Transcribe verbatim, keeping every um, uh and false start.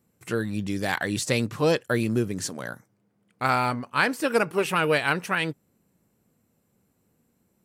after you do that? Are you staying put? Or are you moving somewhere? Um, I'm still going to push my way. I'm trying